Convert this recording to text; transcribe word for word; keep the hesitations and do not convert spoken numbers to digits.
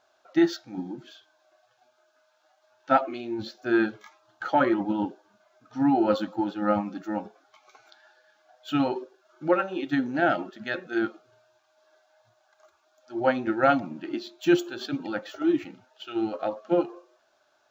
disc moves, that means the coil will grow as it goes around the drum. So what I need to do now to get the the wind around is just a simple extrusion. So I'll put